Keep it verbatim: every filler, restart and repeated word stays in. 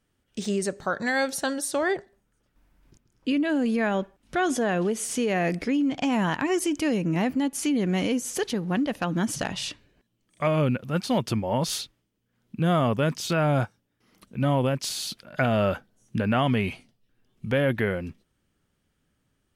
he's a partner of some sort? You know, your brother with the uh, green hair. How is he doing? I have not seen him. He's such a wonderful mustache. Oh, no, that's not Tomas. No, that's, uh, no, that's, uh, Nanami Bergern.